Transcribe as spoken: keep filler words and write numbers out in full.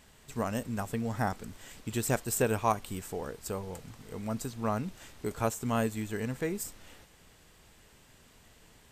run it and nothing will happen. You just have to set a hotkey for it. So once it's run, you customize user interface.